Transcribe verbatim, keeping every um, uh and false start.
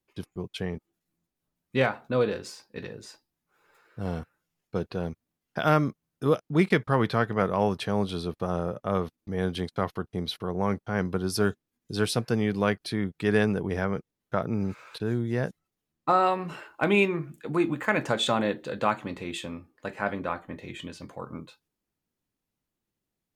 difficult change. Yeah, no, it is. It is. Uh, but um, um, we could probably talk about all the challenges of uh, of managing software teams for a long time. But is there is there something you'd like to get in that we haven't gotten to yet? Um, I mean, we, we kind of touched on it. Uh, documentation, like having documentation, is important.